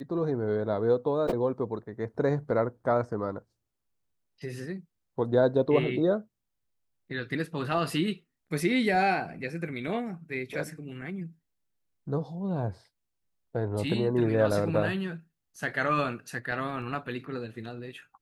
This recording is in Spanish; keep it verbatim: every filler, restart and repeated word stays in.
Títulos y me la veo toda de golpe porque qué estrés esperar cada semana. Sí, sí, sí. Pues ya, ya tú vas al Y, día. y lo tienes pausado, sí. Pues sí, ya, ya se terminó. De hecho, hace como un año. No jodas. Pues no tenía Sí, ni terminó idea, la hace como un verdad. año. Sacaron, sacaron una película del final, de hecho.